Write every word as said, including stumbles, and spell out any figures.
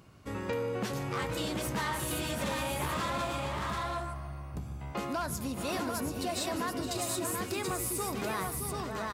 Aqui no espaço sideral, nós vivemos no que é chamado de sistema solar.